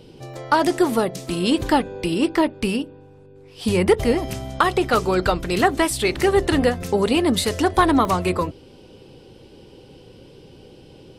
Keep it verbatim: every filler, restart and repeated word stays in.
அதுக்கு வட்டி கட்டி கட்டி எதுக்கு? ஆர்டிகா கோல்ட் கம்பெனில பெஸ்ட் ரேட்க்கு வித்துருங்க. ஒரே நிமிஷத்துல பணமா வாங்கிக்கோங்க.